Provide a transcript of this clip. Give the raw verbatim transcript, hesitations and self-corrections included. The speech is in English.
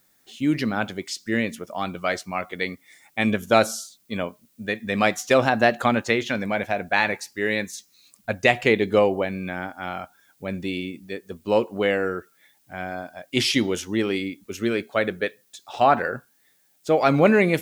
huge amount of experience with on-device marketing, and if thus, you know, they, they might still have that connotation, and they might have had a bad experience a decade ago when uh, uh, when the the, the bloatware uh, issue was really was really quite a bit hotter. So I'm wondering if